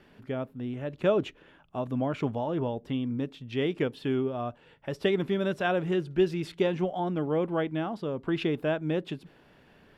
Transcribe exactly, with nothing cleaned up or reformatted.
We've got the head coach of the Marshall volleyball team, Mitch Jacobs, who uh, has taken a few minutes out of his busy schedule on the road right now. So appreciate that, Mitch. It's